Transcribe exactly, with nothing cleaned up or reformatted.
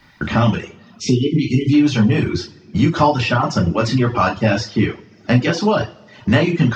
or comedy, C A B interviews or news, you call the shots on what's in your podcast queue. And guess what? Now you can